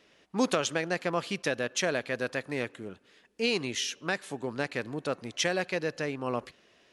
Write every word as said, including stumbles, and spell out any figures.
Mutasd meg nekem a hitedet cselekedetek nélkül. Én is meg fogom neked mutatni cselekedeteim alapján